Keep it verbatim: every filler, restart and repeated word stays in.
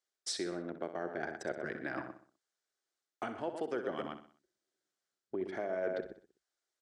ceiling above our bathtub right now. I'm hopeful they're gone. We've had